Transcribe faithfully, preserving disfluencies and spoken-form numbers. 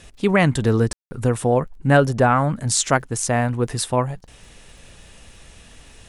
He ran to the litter, therefore, knelt down and struck the sand with his forehead.